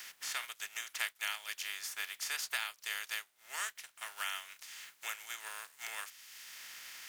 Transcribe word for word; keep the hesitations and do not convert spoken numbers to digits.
some of the new technologies that exist out there that weren't around when we were more